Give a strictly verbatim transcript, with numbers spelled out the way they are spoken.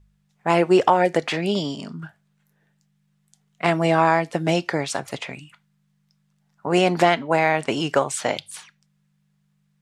right? We are the dream, and we are the makers of the dream. We invent where the eagle sits.